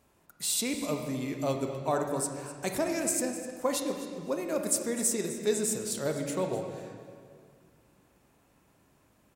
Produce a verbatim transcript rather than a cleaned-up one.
shape of the of the articles, I kind of got a sense, question of, what do you know if it's fair to say that physicists are having trouble